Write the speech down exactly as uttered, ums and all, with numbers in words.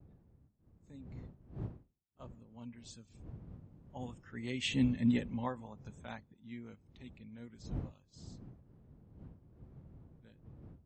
think of the wonders of all of creation and yet marvel at the fact that you have taken notice of us. That